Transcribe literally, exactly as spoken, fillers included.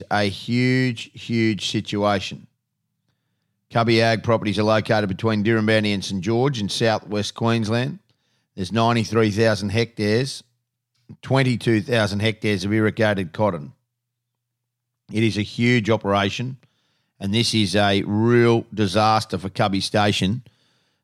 a huge, huge situation. Cubby Ag properties are located between Dirranbandi and St George in southwest Queensland. There's ninety-three thousand hectares, twenty-two thousand hectares of irrigated cotton. It is a huge operation, and this is a real disaster for Cubby Station.